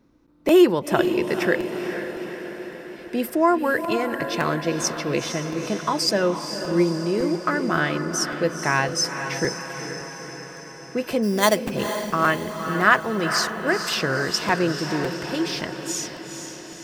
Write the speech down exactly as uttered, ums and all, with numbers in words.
They will tell you the truth. Before we're in a challenging situation, we can also renew our minds with God's truth. We can meditate on not only scriptures having to do with patience,